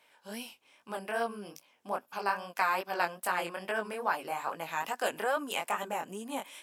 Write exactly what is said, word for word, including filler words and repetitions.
เฮ้ย มันเริ่มหมดพลังกายพลังใจ มันเริ่มไม่ไหวแล้วนะคะ ถ้าเกิดเริ่มมีอาการแบบนี้เนี่ย